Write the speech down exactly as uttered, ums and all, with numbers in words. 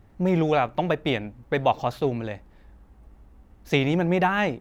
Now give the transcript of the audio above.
ไม่รู้ล่ะต้องไปเปลี่ยนไปบอกคอสตูมมาเลยสีนี้มันไม่ได้